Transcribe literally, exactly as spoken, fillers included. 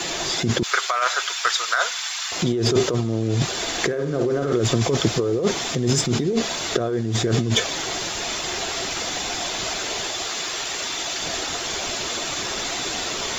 Si tú preparas a tu personal. Y eso tomó, crear una buena relación con tu proveedor, en ese sentido, te va a beneficiar mucho.